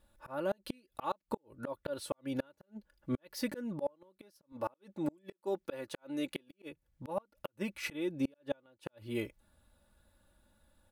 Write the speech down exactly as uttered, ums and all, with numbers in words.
हालांकि आपको doctor Swaminathan Mexican बौनों के संभावित मूल्य को पहचानने के लिए बहुत अधिक श्रेय दिया जाना चाहिए।